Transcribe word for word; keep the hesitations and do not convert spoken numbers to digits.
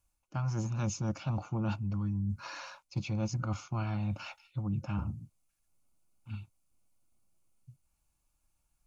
当时真的是看哭了很多人，就觉得这个父爱太伟大了。嗯